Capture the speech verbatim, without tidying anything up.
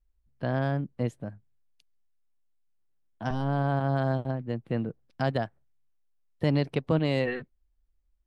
Tan esta. Ah, ya entiendo. Ah, ya. Tener que poner